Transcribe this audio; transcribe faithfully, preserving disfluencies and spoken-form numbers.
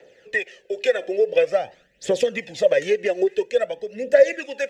Ok na Congo Brazza soixante-dix pour cent ba yebi yango toke na bako muta yebi kote